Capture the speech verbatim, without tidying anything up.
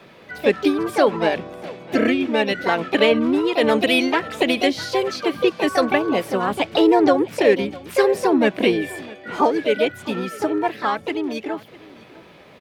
Für deinen Sommer. Drei Monate lang trainieren und relaxen in den schönsten Fitness- und Wellness-Oasen in und um Zürich zum Sommerpreis. Hol dir jetzt deine Sommerkarte im Migros.